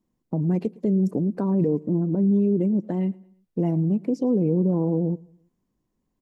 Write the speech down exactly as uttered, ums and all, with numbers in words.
phòng marketing cũng coi được ờ, bao nhiêu để người ta làm mấy cái số liệu đồ